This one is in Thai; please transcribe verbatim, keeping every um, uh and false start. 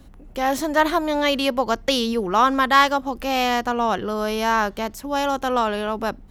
แกฉันจะทำยังไงดีปกติอยู่รอดมาได้ก็เพราะแกตลอดเลยอ่ะแกช่วยเราตลอดเลยเราแบบ